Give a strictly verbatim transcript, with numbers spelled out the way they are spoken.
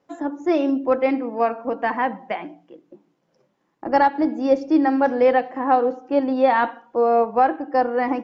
सबसे important work होता है बैंक के लिए। अगर आपने जीएसटी नंबर ले रखा है और उसके लिए आप वर्क कर रहे हैं